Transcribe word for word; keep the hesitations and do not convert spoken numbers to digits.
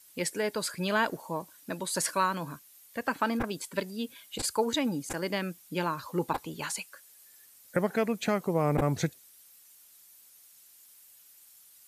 jestli je to schnilé ucho nebo seschlá noha. Teta Fanny navíc tvrdí, že z kouření se lidem dělá chlupatý jazyk. Eva Kadlčáková nám před